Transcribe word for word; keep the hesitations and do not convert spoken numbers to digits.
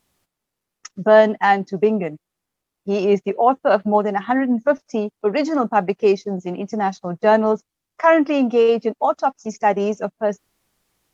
Bern and Tübingen. He is the author of more than one hundred fifty original publications in international journals, currently engaged in autopsy studies of persons